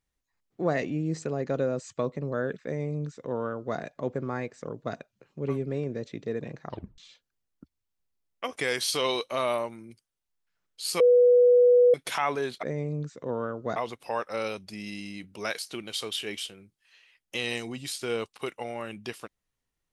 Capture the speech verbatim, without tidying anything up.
What, you used to, like, go to those spoken word things or what? Open mics or what? What do you mean that you did it in college? Okay, so um so in college Things or I what? was a part of the Black Student Association and we used to put on different